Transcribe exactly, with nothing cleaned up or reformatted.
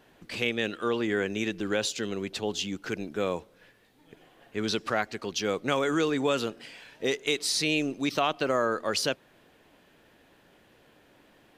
who came in earlier and needed the restroom and we told you you couldn't go. It was a practical joke. No, it really wasn't. It, it seemed, we thought that our, our septic